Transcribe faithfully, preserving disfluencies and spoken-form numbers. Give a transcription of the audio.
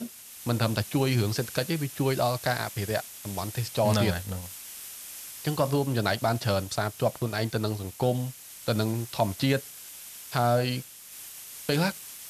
mình thầm ta chui hưởng sẽ cái với chui đó cả thì đấy bọn thế cho tiền chúng có room cho này ban chờ sao chụp luôn anh tên năng dùng cung tên năng thòm chiết hay bây lắc